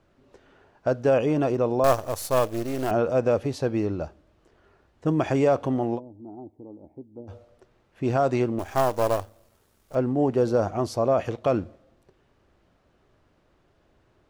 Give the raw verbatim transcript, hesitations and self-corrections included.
الداعين إلى الله الصابرين على الأذى في سبيل الله. ثم حياكم الله معاشر الأحبة في هذه المحاضرة الموجزة عن صلاح القلب.